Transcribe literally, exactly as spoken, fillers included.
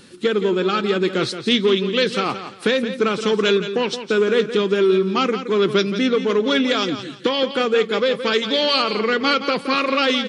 izquierdo del área de castigo inglesa, centra sobre el poste derecho del marco defendido por Williams, toca de cabeza y Goa, remata Farra y